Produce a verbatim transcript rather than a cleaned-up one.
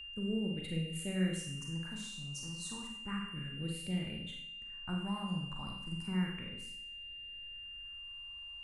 The war between the Saracens and the Christians as a sort of background or stage, a rallying point for the characters.